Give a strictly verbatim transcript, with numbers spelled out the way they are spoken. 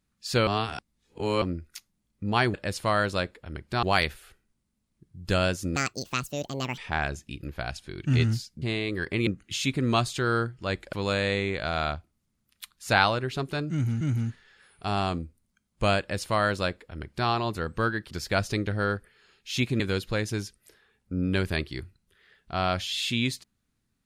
So, uh, um, my, as far as like a McDonald's wife does not eat fast food and never has eaten fast food. Mm-hmm. It's King or any, she can muster like a filet, uh, salad or something. Mm-hmm, mm-hmm. Um, but as far as like a McDonald's or a Burger King, disgusting to her, she can give those places. No, thank you. Uh, she used to